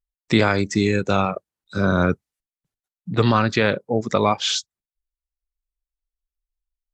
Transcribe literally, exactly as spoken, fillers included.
the idea that uh, the manager over the last